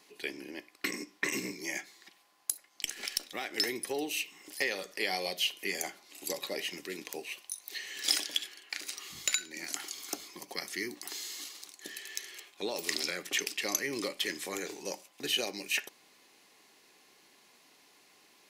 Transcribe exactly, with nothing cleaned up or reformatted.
thing, isn't it? Yeah. Right, my ring pulls. Here, here lads, yeah, I've got a collection of ring pulls. And yeah, got quite a few. A lot of them are there chucked out. I even got tin foil. Look, this is how much